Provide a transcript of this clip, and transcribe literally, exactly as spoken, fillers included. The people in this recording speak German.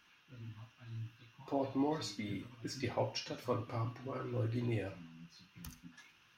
Port Moresby ist die Hauptstadt von Papua-Neuguinea.